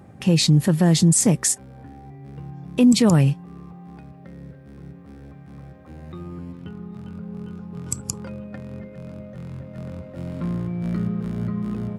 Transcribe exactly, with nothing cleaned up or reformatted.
for version six. Enjoy!